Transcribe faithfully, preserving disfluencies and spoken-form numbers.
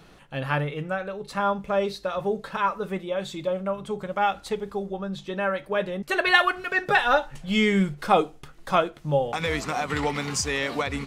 and had it in that little town place that I've all cut out the video so you don't even know what I'm talking about. Typical woman's generic wedding. Telling me that wouldn't have been better? You cope. Cope more. I know it's not every woman's uh, wedding